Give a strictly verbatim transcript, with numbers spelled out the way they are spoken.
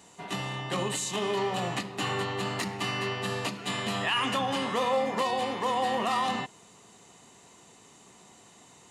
Go slow. I'm gonna roll, roll, roll on.